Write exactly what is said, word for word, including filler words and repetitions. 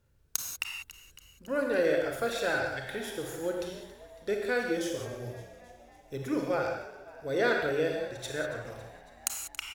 Bronya yɛ afasha a Kristofo di de ka Yesu awo. Eduru hɔ a wɔyɛ adɔyɛ de kyerɛ ɔdɔ.